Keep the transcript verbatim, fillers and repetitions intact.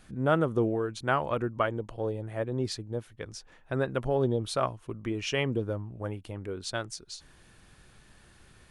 none of the words now uttered by Napoleon had any significance, and that Napoleon himself would be ashamed of them when he came to his senses.